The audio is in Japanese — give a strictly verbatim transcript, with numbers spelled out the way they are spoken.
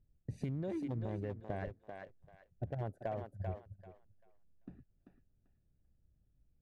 しんどいもんな、絶対。頭使う。